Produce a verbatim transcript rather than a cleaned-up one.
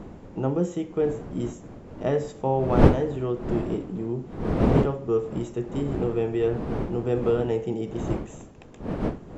Number sequence is S four one nine zero two eight U and date of birth is thirty November nineteen eighty six.